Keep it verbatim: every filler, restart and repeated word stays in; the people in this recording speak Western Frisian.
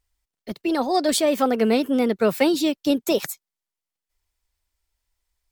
It pineholledossier fan de gemeenten en de provinsje kin ticht.